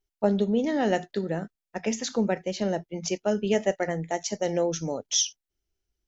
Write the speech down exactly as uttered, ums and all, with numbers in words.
Quan dominen la lectura, aquesta es converteix en la principal via d'aprenentatge de nous mots.